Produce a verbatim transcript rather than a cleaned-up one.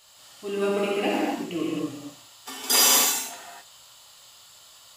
ഉലുവപ്പൊടി കൂടെ ഇട്ട് കൊടുക്കും.